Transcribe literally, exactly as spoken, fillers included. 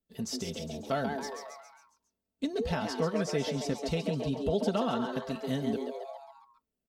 and staging environments. In the past, organizations have taken the bolted on at the end